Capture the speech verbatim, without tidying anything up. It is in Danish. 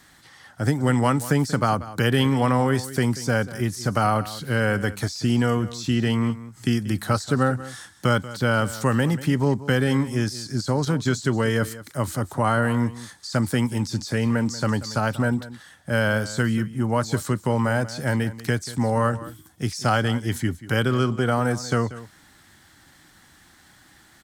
I think when one thinks about betting, one always thinks that it's about uh, the casino cheating the, the customer. But uh, for many people, betting is, is also just a way of, of acquiring something, entertainment, some excitement. Uh, so you, you watch a football match and it gets more exciting if you bet a little bit on it. So